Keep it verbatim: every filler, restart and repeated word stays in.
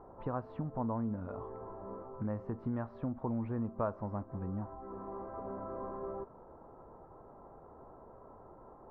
respiration pendant une heure, mais cette immersion prolongée n'est pas sans inconvénients.